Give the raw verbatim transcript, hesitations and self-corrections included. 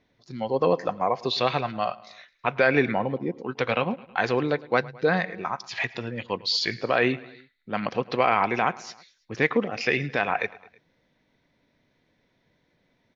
الموضوع دوت لما عرفته الصراحه، لما حد قال لي المعلومه ديت قلت اجربها. عايز اقول لك ودى العدس في حته تانيه خالص. انت بقى ايه لما تحط بقى عليه العدس وتاكل هتلاقي انت الع-